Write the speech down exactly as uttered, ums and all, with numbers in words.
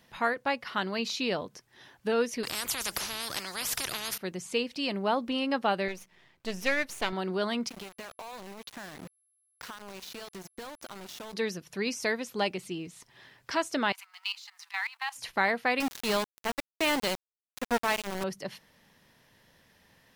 Part by Conway Shield. Those who answer the call and risk it all for the safety and well-being of others deserve someone willing to give their all in return. Conway Shield is built on the shoulders of three service legacies, customizing the nation's very best firefighting shield has expanded to providing the most effective